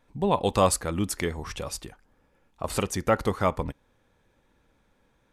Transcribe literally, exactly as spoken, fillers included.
bola otázka ľudského šťastia. A v srdci takto chápanej